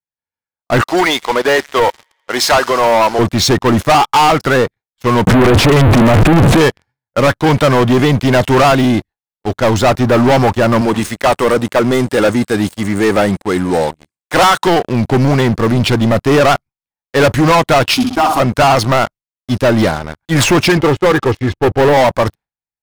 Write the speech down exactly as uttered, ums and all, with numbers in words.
Alcuni, come detto, risalgono a molti secoli fa, altre sono più recenti, ma tutte raccontano di eventi naturali o causati dall'uomo che hanno modificato radicalmente la vita di chi viveva in quei luoghi. Craco, un comune in provincia di Matera, è la più nota città fantasma italiana. Il suo centro storico si spopolò a partire